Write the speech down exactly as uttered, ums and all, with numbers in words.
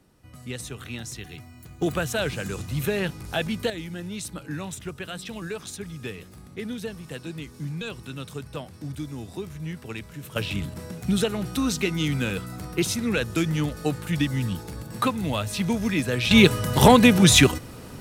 et à se réinsérer. Au passage, à l'heure d'hiver, Habitat et Humanisme lance l'opération L'heure solidaire et nous invite à donner une heure de notre temps ou de nos revenus pour les plus fragiles. Nous allons tous gagner une heure, et si nous la donnions aux plus démunis? Comme moi, si vous voulez agir, rendez-vous sur